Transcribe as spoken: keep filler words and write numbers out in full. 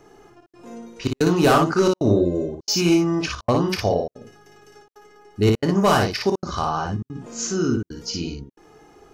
平阳歌舞新承宠，帘外春寒似锦。